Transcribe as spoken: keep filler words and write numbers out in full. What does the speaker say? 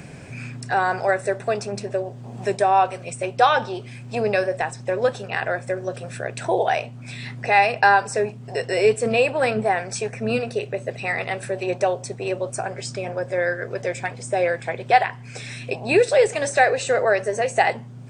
Um, or if they're pointing to the, the dog and they say doggy, you would know that that's what they're looking at, or if they're looking for a toy. Okay, um, so it's enabling them to communicate with the parent and for the adult to be able to understand what they're, what they're trying to say or try to get at. It usually is going to start with short words, as I said.